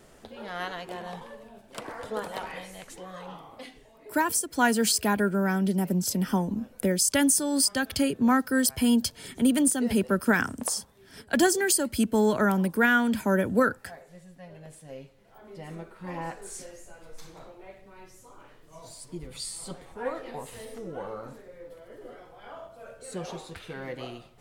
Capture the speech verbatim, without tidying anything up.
Hang on, I gotta plot out my next line. Craft supplies are scattered around in Evanston home. There's stencils, duct tape, markers, paint, and even some paper crowns. A dozen or so people are on the ground, hard at work. All right, this is what I'm going to say. Democrats either support or for Social Security